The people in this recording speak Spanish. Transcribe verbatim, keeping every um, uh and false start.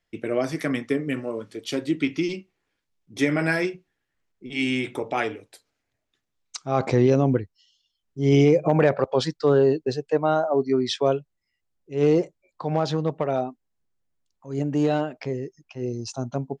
Y, pero básicamente me muevo entre ChatGPT, Gemini y Copilot. Ah, qué bien, hombre. Y, hombre, a propósito de, de ese tema audiovisual, eh, ¿cómo hace uno para hoy en día que, que están tan